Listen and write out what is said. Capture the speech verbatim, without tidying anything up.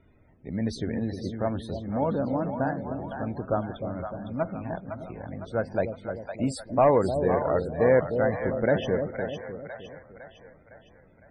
The Ministry of Industry promises more than one time it's going to come, it's one time. Nothing happens here. I mean, it's just like these powers there are there trying to pressure.